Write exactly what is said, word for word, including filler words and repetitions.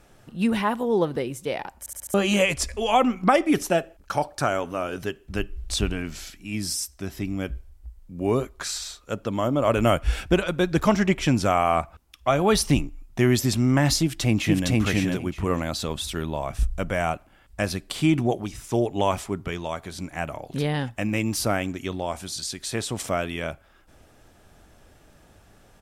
You have all of these doubts. Well, yeah, it's well, I'm, maybe it's that cocktail, though, that, that sort of is the thing that works at the moment. I don't know. But but the contradictions are, I always think there is this massive tension and tension pressure that we put on ourselves through life about, as a kid, what we thought life would be like as an adult. Yeah. And then saying that your life is a success or failure